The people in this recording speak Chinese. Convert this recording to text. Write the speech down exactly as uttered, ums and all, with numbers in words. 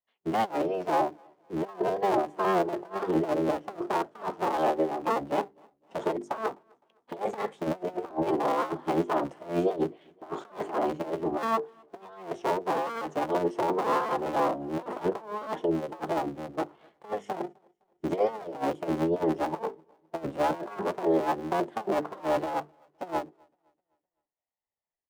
你在玩一首比较能让我超越的他一个一个上课跳出来的这种感觉，就很少很少体验这个方面的，然后很少推进，然后很少一些什么音乐手法啊、节奏手法啊这种反扣啊什么的这种部分。但是真的有去体验之后，我觉得大部分人都特别快乐的就